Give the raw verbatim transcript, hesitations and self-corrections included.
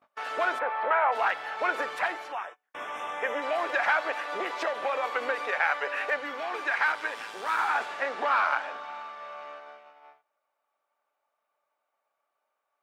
What does it smell like? What does it taste like? If you want it to happen, get your butt up and make it happen. If you want it to happen, rise and grind.